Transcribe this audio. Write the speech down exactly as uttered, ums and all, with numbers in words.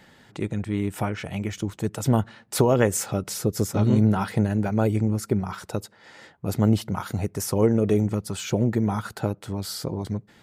irgendwie falsch eingestuft wird, dass man Zores hat sozusagen mhm. im Nachhinein, weil man irgendwas gemacht hat, was man nicht machen hätte sollen oder irgendwas, was schon gemacht hat, was, was man